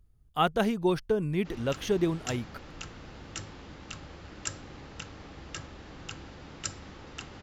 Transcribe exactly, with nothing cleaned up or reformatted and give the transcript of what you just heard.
आता ही गोष्ट नीट लक्ष देऊन ऐक.